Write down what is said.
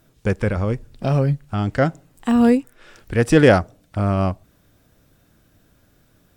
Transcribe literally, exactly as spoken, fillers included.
Peter, ahoj. Ahoj. Anka. Ahoj. Priatelia, uh,